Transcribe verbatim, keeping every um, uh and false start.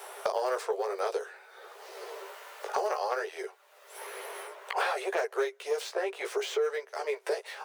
The honor for one another. I want to honor you. Wow, you got great gifts. Thank you for serving. I mean, thank,